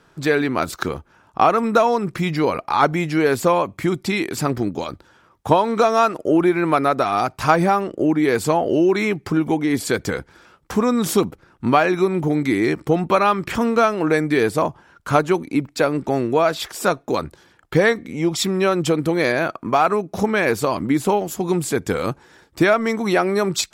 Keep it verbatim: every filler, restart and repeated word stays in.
젤리 마스크, 아름다운 비주얼 아비주에서 뷰티 상품권, 건강한 오리를 만나다 다향 오리에서 오리 불고기 세트, 푸른 숲 맑은 공기 봄바람 평강랜드에서 가족 입장권과 식사권, 백육십 년 전통의 마루코메에서 미소 소금 세트, 대한민국 양념치킨